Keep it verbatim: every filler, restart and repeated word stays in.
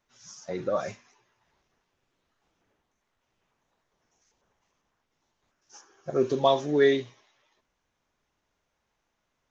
Aí dói. Cara, eu tomava whey.